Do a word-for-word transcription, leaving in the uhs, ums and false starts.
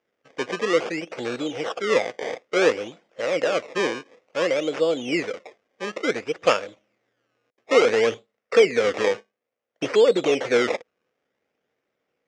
So you can listen to Canadian History X early and often on Amazon Music, included with Prime. Hey everyone, Craig Miller here. Before I begin today's